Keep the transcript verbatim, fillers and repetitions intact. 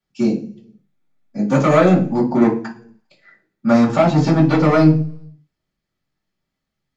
اوكي. الداتا لاين والكلوك. ما ينفعش اسيب الداتا لاين